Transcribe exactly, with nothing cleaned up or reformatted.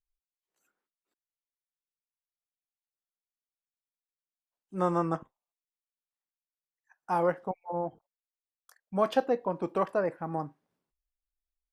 No, no, no. A ver, como móchate con tu torta de jamón.